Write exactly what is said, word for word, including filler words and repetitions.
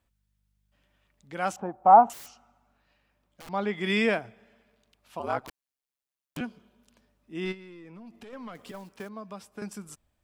Graça e paz. É uma alegria falar com você hoje. E num tema que é um tema bastante